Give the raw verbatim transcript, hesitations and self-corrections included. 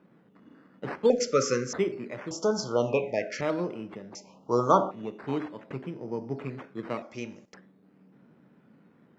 A spokesperson said the assistance rendered by travel agents will not be a case of taking over bookings without payment.